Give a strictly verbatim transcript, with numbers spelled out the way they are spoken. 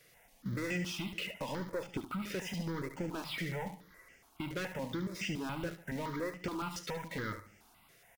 Belichick remporte plus facilement les combats suivants et bat en demi-finale l'Anglais Thomas Tonker.